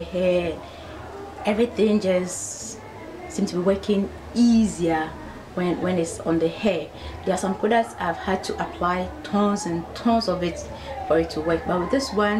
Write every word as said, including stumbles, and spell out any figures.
Here, everything just seems to be working easier when when it's on the hair. There are some products I've had to apply tons and tons of it for it to work, but with this one